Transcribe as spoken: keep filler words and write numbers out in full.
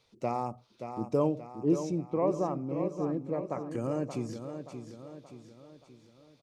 Tá, tá, então, tá, esse entrosamento entre atacantes,